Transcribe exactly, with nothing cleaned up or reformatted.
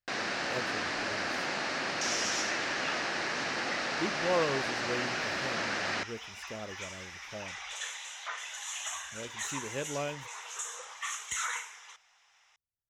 Okay, Pete Burrows is waiting for him when Rick and Scotty got out of the car. Now you can see the headlines.